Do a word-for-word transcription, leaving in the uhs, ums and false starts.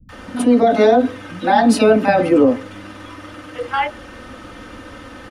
We got here nine seven five zero.